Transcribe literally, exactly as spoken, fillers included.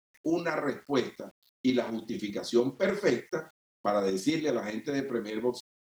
una respuesta y la justificación perfecta para decirle a la gente de Premier Box